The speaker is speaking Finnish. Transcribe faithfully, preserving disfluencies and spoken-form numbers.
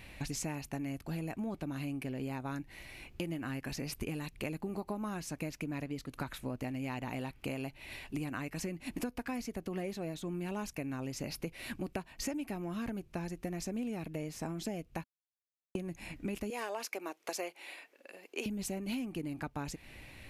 säästäneet, kun heillä muutama henkilö jää vaan ennenaikaisesti eläkkeelle. Kun koko maassa keskimäärin viisikymmentäkaksivuotiaana jäädään eläkkeelle liian aikaisin, niin totta kai siitä tulee isoja summia laskennallisesti. Mutta se, mikä mua harmittaa sitten näissä miljardeissa, on se, että meiltä jää laskematta se ihmisen henkinen kapasiteetti.